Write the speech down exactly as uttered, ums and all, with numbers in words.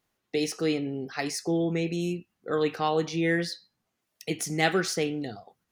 basically in high school, maybe early college years. It's never say no.